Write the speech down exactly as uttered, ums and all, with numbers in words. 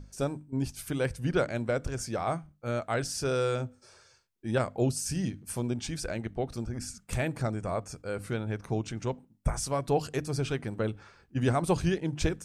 dann nicht vielleicht wieder ein weiteres Jahr äh, als äh, ja, O C von den Chiefs eingebrockt und ist kein Kandidat äh, für einen Head-Coaching-Job. Das war doch etwas erschreckend, weil wir haben es auch hier im Chat